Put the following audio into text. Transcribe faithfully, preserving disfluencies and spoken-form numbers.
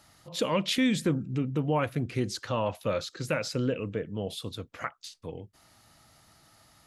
So I'll choose the, the, the wife and kids car first, because that's a little bit more sort of practical.